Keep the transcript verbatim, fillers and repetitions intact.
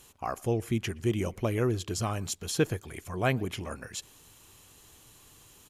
Our full-featured video player is designed specifically for language learners.